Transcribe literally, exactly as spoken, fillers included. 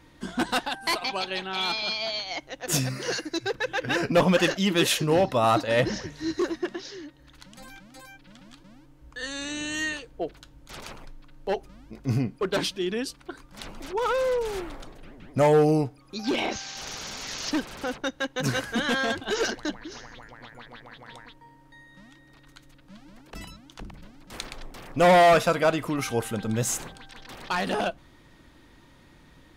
Sabarina. Noch mit dem Evil Schnurrbart, ey. Oh. Oh. Und da steht ich. Woohoo. No. Yes. No, ich hatte gerade die coole Schrotflinte. Mist. Alter.